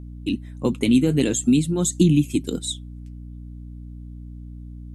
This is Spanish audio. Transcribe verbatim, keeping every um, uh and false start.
obtenido de los mismos ilícitos.